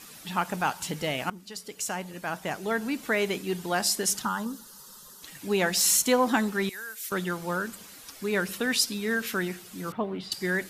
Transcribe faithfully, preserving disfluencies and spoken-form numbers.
talk about today. I'm just excited about that. Lord, we pray that you'd bless this time. We are still hungrier for your word. We are thirstier for your, your Holy Spirit.